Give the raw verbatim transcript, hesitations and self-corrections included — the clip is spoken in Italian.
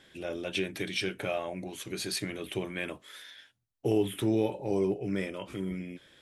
La, la gente ricerca un gusto che sia simile al tuo almeno, o il tuo o, o meno. Mm,